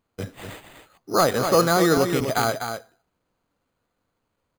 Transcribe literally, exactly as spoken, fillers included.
Right, and right. so now and you're now looking, you're looking at, at